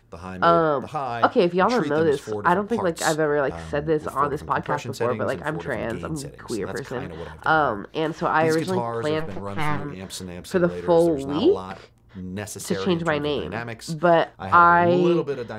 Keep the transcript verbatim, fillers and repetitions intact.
behind um, the high. Okay, if y'all don't know this, I don't think parts, like I've ever like um, said this on this podcast before, but like I'm trans, I'm a queer so person. Kind of um, and so I These originally planned amps and amps for the full week to change my name, dynamics. but I, I a little bit of